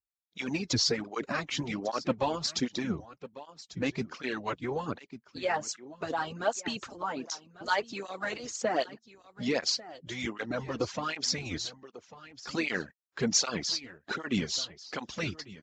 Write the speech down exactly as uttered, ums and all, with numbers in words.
You need to say what action you want the boss to do. Make it clear what you want. Yes, but I must be polite, like you already said. Yes, do you remember the five C's? Clear, concise, courteous, complete.